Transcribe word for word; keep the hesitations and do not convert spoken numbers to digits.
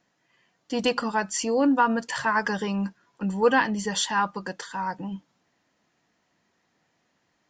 Die Dekoration war mit Tragering und wurde an dieser Schärpe getragen.